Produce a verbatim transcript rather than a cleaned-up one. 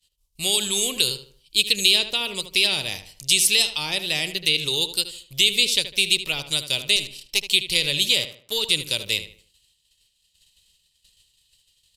मौलूड एक नया धार्मिक त्यौहार है जिसलै आयरलैंड के लोग दिव्य शक्ति की प्रार्थना करते हैं ते किट्ठे रलिए भोजन करते हैं।